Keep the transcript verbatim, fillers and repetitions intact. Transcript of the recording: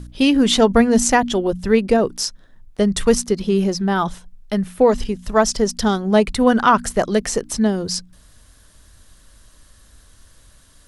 He who shall bring the satchel with three goats. Then twisted he his mouth, and forth he thrust his tongue like to an ox that licks its nose.